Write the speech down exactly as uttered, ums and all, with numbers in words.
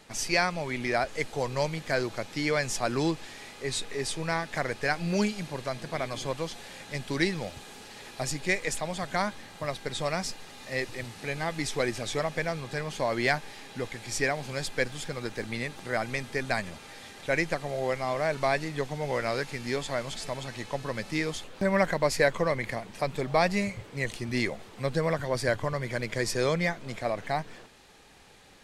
demasiada movilidad económica, educativa, en salud. Es, es una carretera muy importante para nosotros en turismo. Así que estamos acá con las personas eh, en plena visualización, apenas no tenemos todavía lo que quisiéramos, unos expertos que nos determinen realmente el daño. Clarita, como gobernadora del Valle y yo como gobernador del Quindío sabemos que estamos aquí comprometidos. No tenemos la capacidad económica, tanto el Valle ni el Quindío. No tenemos la capacidad económica ni Caicedonia ni Calarcá